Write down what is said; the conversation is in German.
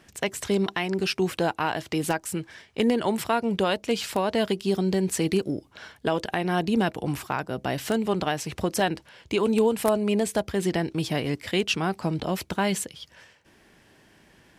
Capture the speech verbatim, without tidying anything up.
extrem eingestufte AfD Sachsen in den Umfragen deutlich vor der regierenden C D U. Laut einer D I M A P-Umfrage bei fünfunddreißig Prozent. Die Union von Ministerpräsident Michael Kretschmer kommt auf dreißig.